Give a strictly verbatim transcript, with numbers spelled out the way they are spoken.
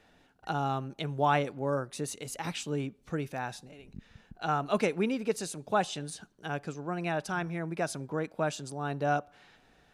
um, and why it works. It's, it's actually pretty fascinating. Um, okay, we need to get to some questions because uh, we're running out of time here, and we got some great questions lined up.